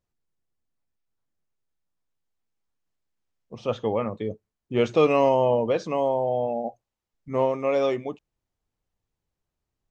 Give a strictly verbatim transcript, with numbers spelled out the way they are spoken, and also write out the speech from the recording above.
Ostras, qué bueno, tío. Yo esto no, ¿ves? No, no, no le doy mucho.